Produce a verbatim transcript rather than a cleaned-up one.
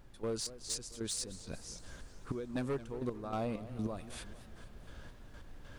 'Twas Sister Simplice, who had never told a lie in her life.